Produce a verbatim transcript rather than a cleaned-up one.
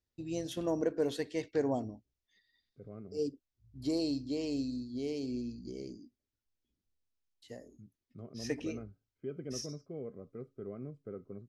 bien su nombre, pero sé que es peruano. Peruano. Eh, Jay, Jay, Jay, Jay, Jay. No, no me Sé que suena. Fíjate que no conozco raperos peruanos, pero conozco